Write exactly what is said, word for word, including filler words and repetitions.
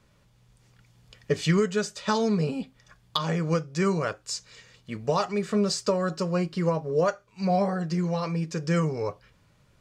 If you would just tell me, I would do it. You bought me from the store to wake you up. What more do you want me to do?